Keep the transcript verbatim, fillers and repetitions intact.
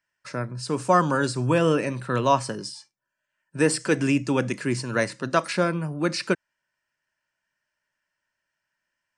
So farmers will incur losses. This could lead to a decrease in rice production, which could